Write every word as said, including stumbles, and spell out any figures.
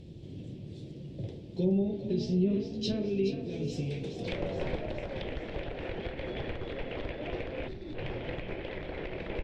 como el señor Charly García.